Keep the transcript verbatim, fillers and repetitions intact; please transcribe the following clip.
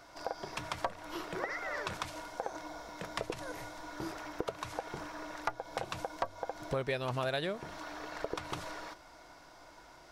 Voy pillando más madera yo.